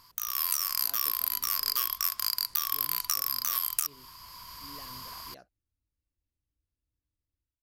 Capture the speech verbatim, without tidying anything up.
la totalidad de acciones por nada el Landraviato.